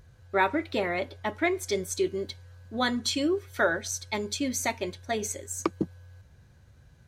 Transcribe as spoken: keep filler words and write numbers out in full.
Robert Garrett, a Princeton student, won two first and two second places.